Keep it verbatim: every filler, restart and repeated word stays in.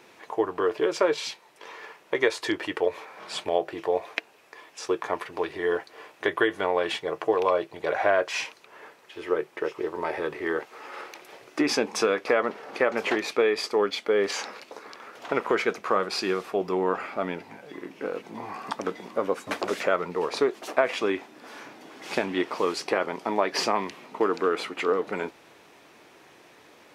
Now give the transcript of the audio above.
quarter berth here. It's, I guess two people, small people, sleep comfortably here. Got great ventilation, got a port light, and you got a hatch, which is right directly over my head here. Decent uh, cabinet, cabinetry space, storage space. And of course you got the privacy of a full door, I mean, uh, of, a, of, a, of a cabin door. So it actually can be a closed cabin, unlike some quarter berths which are open and